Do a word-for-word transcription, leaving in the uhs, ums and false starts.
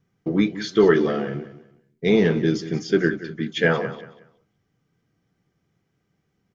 a weak storyline and is considered to be challenging.